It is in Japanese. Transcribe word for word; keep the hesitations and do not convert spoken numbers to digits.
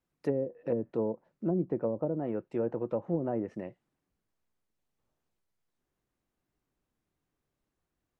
で、えっと、何言ってるかわからないよって言われたことはほぼないですね。